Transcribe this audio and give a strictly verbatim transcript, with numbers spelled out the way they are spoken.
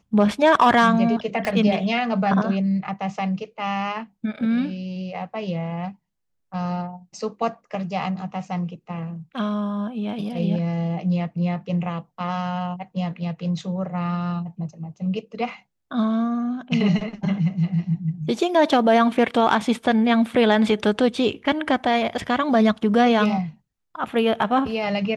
Bosnya orang jadi kita kerjanya sini. Ngebantuin uh. atasan kita, mm-hmm. di apa ya uh, support kerjaan atasan kita. Oh iya iya kayak iya. nyiap-nyiapin rapat, nyiap-nyiapin surat, macam-macam gitu dah. Oh iya. Cici nggak coba yang virtual assistant yang freelance itu tuh, Ci? Kan kata sekarang banyak juga yang yeah. free apa? Iya lagi